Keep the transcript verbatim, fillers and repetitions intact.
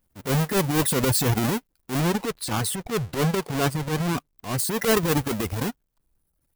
बैङ्कका board सदस्यहरूले उनीहरूको चासोको दण्ड खुलासा गर्न अस्वीकार गरेको देखेर